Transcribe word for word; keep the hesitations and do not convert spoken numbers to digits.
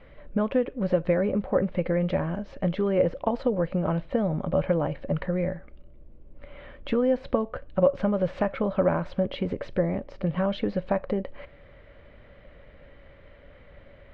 Mildred was a very important figure in jazz, and Julia is also working on a film about her life and career. Julia spoke about some of the sexual harassment she's experienced and how she was affected